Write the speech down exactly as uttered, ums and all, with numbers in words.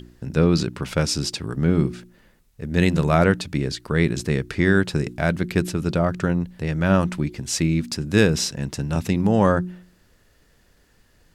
and those it professes to remove. Admitting the latter to be as great as they appear to the advocates of the doctrine, they amount, we conceive, to this and to nothing more,